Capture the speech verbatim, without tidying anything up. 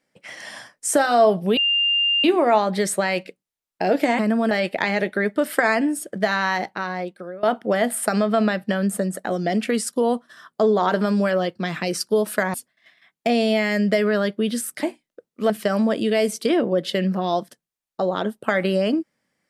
So we, we were all just like, okay. And when like I had a group of friends that I grew up with. Some of them I've known since elementary school. A lot of them were like my high school friends. And they were like, we just kind of film what you guys do, which involved a lot of partying